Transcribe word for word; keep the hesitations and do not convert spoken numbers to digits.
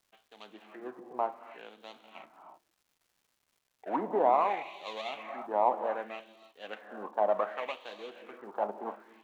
é uma defesa que Marcelo dá. O ideal, eu acho que o ideal era, era assim, o cara baixar o batalhão, tipo assim, o cara tem